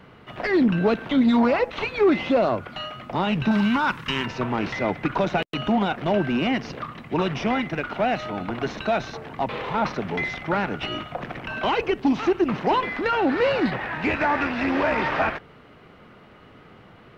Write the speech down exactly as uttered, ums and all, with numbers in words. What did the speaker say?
And what do you answer yourself? I do not answer myself because I do not know the answer. We'll adjourn to the classroom and discuss a possible strategy. I get to sit in front? No, me! Get out of the way, Pat!